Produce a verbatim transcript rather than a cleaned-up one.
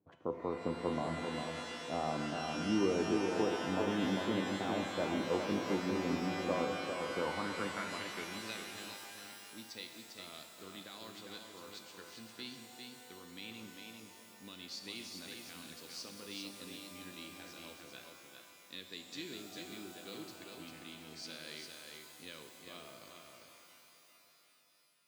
per person per month. Um, you would put money into an account that we open for you and you start. So one hundred twenty-five dollars goes into that account. We take uh, thirty dollars of it for our subscription fee. The remaining money stays in that account until somebody in the community has a health event. And if they do, then we will go to the community and we'll say, you know, uh,